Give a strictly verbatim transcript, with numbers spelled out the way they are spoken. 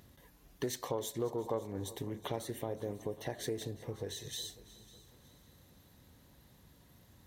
This caused local governments to reclassify them for taxation purposes.